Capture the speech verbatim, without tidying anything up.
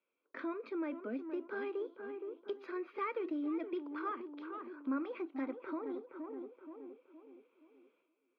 Come to my birthday party? It's on Saturday in the big park. Mommy has got a pony.